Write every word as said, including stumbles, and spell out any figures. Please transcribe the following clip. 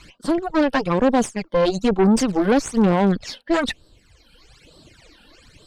상표본을 딱 열어봤을 때 이게 뭔지 몰랐으면 그냥